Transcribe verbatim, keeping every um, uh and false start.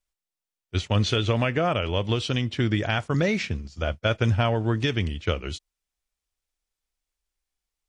This one says, oh, my God, I love listening to the affirmations that Beth and Howard were giving each other.